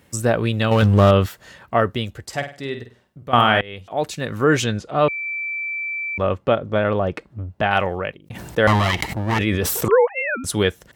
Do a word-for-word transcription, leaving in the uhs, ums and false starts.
that we know and love are being protected by alternate versions of love, but they're like battle ready. They're like ready to throw with